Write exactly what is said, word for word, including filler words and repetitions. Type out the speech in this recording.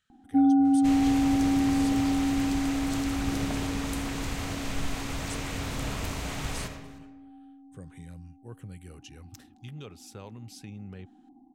Look at his website. From him. Where can they go, Jim? You can go to seldom seen maple